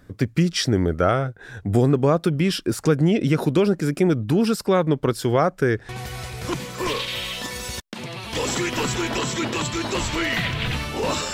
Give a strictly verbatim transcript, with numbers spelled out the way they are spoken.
типічними, да? Бо набагато більш складні, є художники, з якими дуже складно працювати.